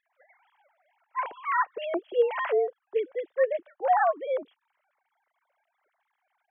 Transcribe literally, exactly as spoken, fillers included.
This is for the twelve inch.